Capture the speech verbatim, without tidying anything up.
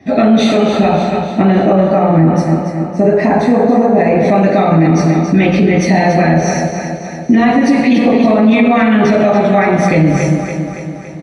Unshrunk cloth on an old garment, so the patch will pull away from the garment, making the tear worse. Neither do people pour new wine onto old wineskins.